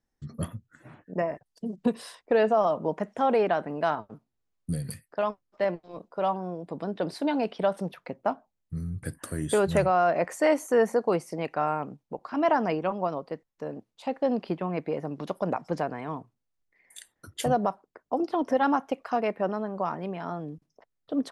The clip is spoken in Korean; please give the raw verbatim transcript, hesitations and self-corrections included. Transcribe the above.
네. 그래서 뭐 배터리라든가 네네. 그런 것 때문 그런 부분 좀 수명이 길었으면 좋겠다. 음 배터리 그리고 수명. 제가 엑스에스 쓰고 있으니까 뭐 카메라나 이런 건 어쨌든 최근 기종에 비해선 무조건 나쁘잖아요. 그래서 그쵸. 막 엄청 드라마틱하게 변하는 거 아니면 좀